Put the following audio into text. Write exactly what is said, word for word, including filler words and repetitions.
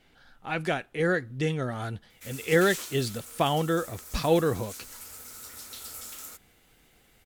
I've got Eric Dinger on, and Eric is the founder of Powderhook.